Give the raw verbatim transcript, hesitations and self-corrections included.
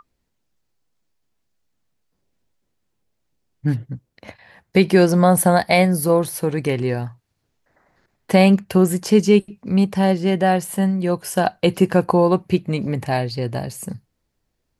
Peki o zaman sana en zor soru geliyor. Tank toz içecek mi tercih edersin yoksa Eti Kakaolu piknik mi tercih edersin?